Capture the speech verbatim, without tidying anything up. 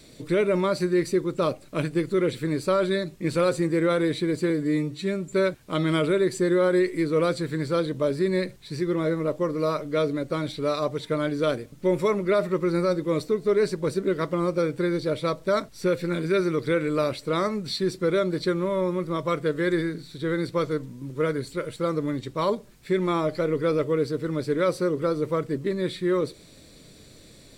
Lucrări rămase de executat, arhitectură și finisaje, instalații interioare și rețele de incintă, amenajări exterioare, izolație, finisaje, bazine și sigur mai avem racordul la gaz metan și la apă și canalizare. Conform graficului prezentat de constructor, este posibil ca până la data de treizeci a șaptea să finalizeze lucrările la strand și sperăm, de ce nu, în ultima parte a verii, sucevenii se poate bucura de strandul municipal. Firma care lucrează acolo este o firmă serioasă, lucrează foarte bine și eu